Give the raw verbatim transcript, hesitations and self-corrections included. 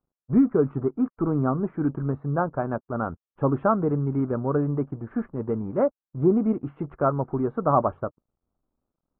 Büyük ölçüde ilk turun yanlış yürütülmesinden kaynaklanan çalışan verimliliği ve moralindeki düşüş nedeniyle yeni bir işçi çıkarma furyası daha başlattı.